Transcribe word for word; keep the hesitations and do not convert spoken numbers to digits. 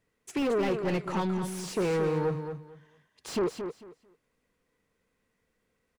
feel like when it comes to to